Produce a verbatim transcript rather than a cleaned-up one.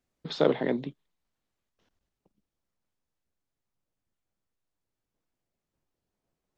بسبب الحاجات دي.